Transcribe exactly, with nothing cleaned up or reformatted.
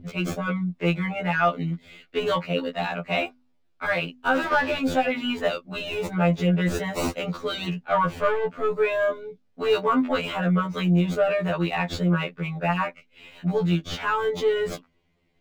It takes some figuring it out and being okay with that, okay? All right, other marketing strategies that we use in my gym business include a referral program. We at one point had a monthly newsletter that we actually might bring back. We'll do challenges.